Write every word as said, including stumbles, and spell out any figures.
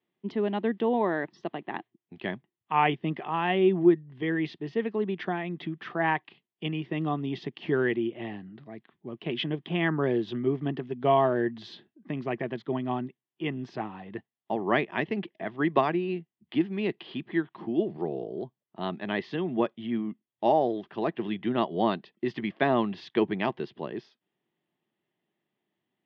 to another door, stuff like that. Okay. I think I would very specifically be trying to track anything on the security end, like location of cameras, movement of the guards, things like that that's going on inside. All right. I think everybody give me a keep your cool roll. Um, and I assume what you all collectively do not want is to be found scoping out this place.